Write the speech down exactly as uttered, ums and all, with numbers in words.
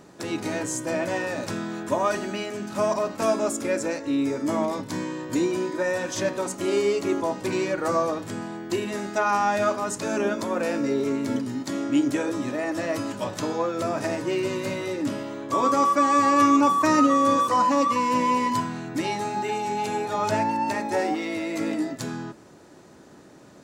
Mi kezdene, vagy mintha a tavasz keze írna, míg verset az égi papírra, tintája az öröm, a remény, mint gyöngyremek a tolla hegyén. Oda fenn a fenyőfa hegyén, mindig a legtetején.